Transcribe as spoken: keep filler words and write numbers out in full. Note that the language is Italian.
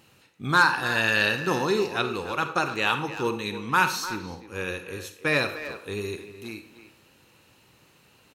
Ma eh, noi allora parliamo con il massimo eh, esperto eh, di